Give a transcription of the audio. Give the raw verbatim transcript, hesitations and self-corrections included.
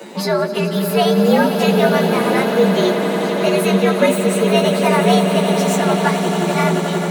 Giorgia di segni, occhio che mandava qui. Per esempio questi si vede chiaramente che ci sono parti più grandi.